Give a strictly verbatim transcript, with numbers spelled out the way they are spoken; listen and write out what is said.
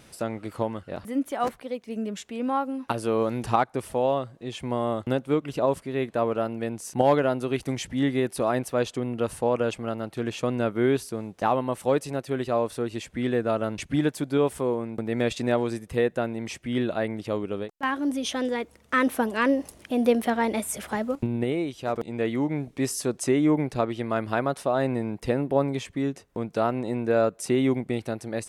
ist dann gekommen. Ja. Sind Sie aufgeregt wegen dem Spiel morgen? Also einen Tag davor ist man nicht wirklich aufgeregt, aber dann, wenn es morgen dann so Richtung Spiel geht, so ein, zwei Stunden davor, da ist man dann natürlich schon nervös. Und ja, aber man freut sich natürlich auch auf solche Spiele, da dann spielen zu dürfen und von dem her ist die Nervosität dann im Spiel eigentlich auch wieder weg. Waren Sie schon seit Anfang an in dem Verein S C Freiburg? Nee, ich habe in der Jugend bis zur C-Jugend habe ich in meinem Heimatverein in Tennenbronn gespielt und dann in der C-Jugend bin ich dann zum S